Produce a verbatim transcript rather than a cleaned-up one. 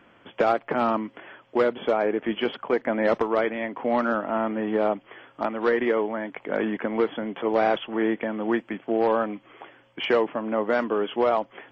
dot com website. If you just click on the upper right-hand corner on the uh, on the radio link, uh, you can listen to last week and the week before and the show from November as well.